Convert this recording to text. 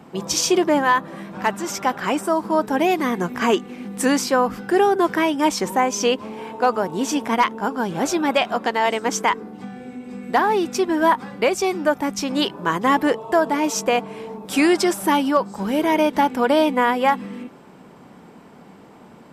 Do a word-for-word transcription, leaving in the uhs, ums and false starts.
道しるべは葛飾海藻法トレーナーの会、通称フクロウの会が主催し、ごごにじからごごよじまで行われました。だいいち部はレジェンドたちに学ぶと題して、きゅうじゅっさいを超えられたトレーナーや